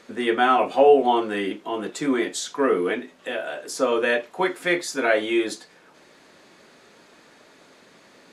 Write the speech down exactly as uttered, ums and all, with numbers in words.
the amount of hole on the on the two inch screw. And uh, so that quick fix that I used